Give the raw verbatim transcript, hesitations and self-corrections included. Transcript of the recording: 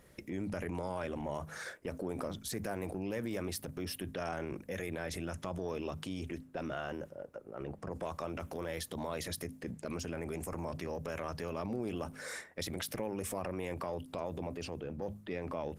ympäri maailmaa ja kuinka sitä niin kuin leviämistä pystytään erinäisillä tavoilla kiihdyttämään niin kuin propagandakoneistomaisesti tämmöisillä niin kuin informaatio-operaatioilla ja muilla, esimerkiksi trollifarmien kautta, automatisoitujen bottien kautta,